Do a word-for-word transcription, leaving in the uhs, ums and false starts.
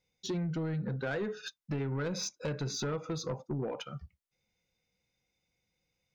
During a dive, they rest at the surface of the water.